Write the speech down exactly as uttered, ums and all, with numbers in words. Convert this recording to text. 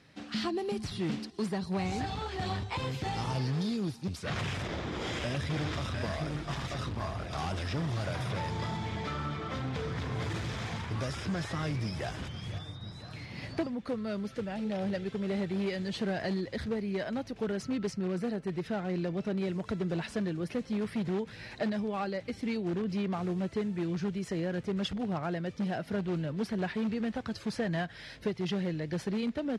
حمامات جود وزغوان على مية وخمسة. آخر الأخبار أخبار على جوهرة فام. بسمة صعيدية. طلبكم مستمعينا واهلا بكم الى هذه النشره الاخباريه. الناطق الرسمي باسم وزاره الدفاع الوطني المقدم بالحسن الوسلاتي يفيد انه على اثر ورود معلومات بوجود سياره مشبوهه على متنها افراد مسلحين بمنطقه فسانه في اتجاه القصرين، تم